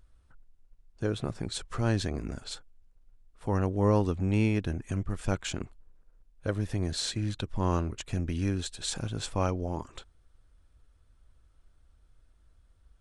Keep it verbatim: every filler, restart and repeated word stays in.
There is nothing surprising in this, for in a world of need and imperfection, everything is seized upon which can be used to satisfy want.